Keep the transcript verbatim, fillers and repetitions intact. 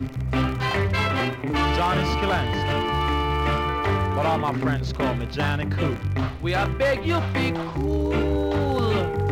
Johnny Skelansky, but all my friends call me Johnny Cool. We I beg you be cool.